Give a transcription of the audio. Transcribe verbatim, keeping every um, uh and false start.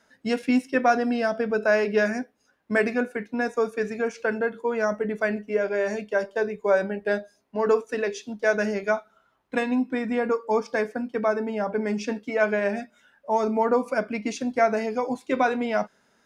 ये फीस के बारे में यहाँ पे बताया गया है। मेडिकल फिटनेस और फिजिकल स्टैंडर्ड को यहाँ पे डिफाइन किया गया है, क्या क्या रिक्वायरमेंट है, मोड ऑफ सिलेक्शन क्या रहेगा, ट्रेनिंग पीरियड और स्टाइफन के बारे में यहाँ पे मेंशन किया गया है, और मोड ऑफ एप्लीकेशन क्या रहेगा उसके बारे में यहाँ